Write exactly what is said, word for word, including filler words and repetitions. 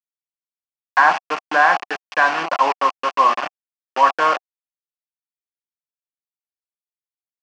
As the flag is channeled out of the burn, water